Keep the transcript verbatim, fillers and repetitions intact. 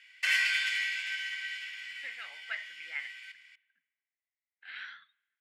No, questo mi viene.